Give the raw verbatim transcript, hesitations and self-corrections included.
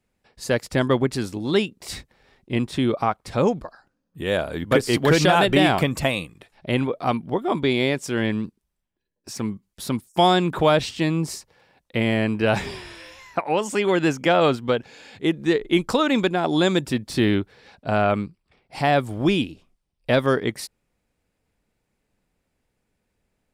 Sextember, which is leaked into October. Yeah, but it could not be contained. And um, we're gonna be answering some some fun questions, and uh, we'll see where this goes, but it, including but not limited to, um, have we ever experienced